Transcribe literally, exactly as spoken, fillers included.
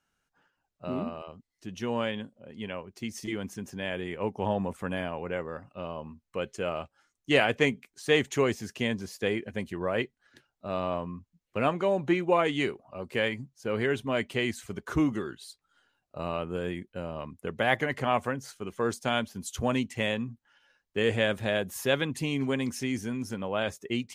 uh, mm-hmm. to join, uh, you know, T C U in Cincinnati, Oklahoma for now, whatever. Um, but uh, yeah, I think safe choice is Kansas State. I think you're right. Um, but I'm going B Y U. Okay. So here's my case for the Cougars. Uh, they, um, they're back in a conference for the first time since twenty ten. They have had seventeen winning seasons in the last eighteen